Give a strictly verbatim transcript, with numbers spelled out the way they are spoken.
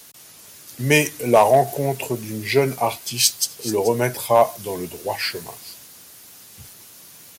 Mais la rencontre d'une jeune artiste le remettra dans le droit chemin.